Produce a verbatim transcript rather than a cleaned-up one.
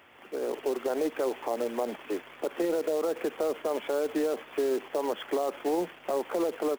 اورګانیک او قانونمند شي. په تیره دوره کې تاسو هم شاید یاست چې څه مشکلات وو او کله کله